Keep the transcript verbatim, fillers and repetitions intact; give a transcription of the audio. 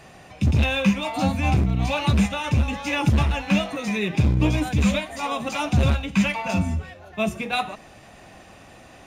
Äh, Lurtersee voll am Start und ich gehe erstmal an Lurtersee. Du bist geschwätzt, aber verdammt, wenn man nicht checkt das. Was geht ab?